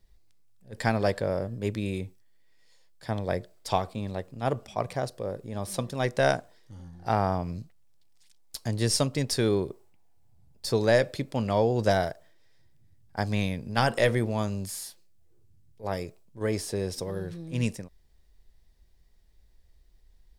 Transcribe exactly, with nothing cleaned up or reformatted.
kind of like a maybe kind of like talking, like not a podcast, but, you know, something like that. Mm. Um, and just something to to let people know that, I mean, not everyone's like racist or mm-hmm. anything.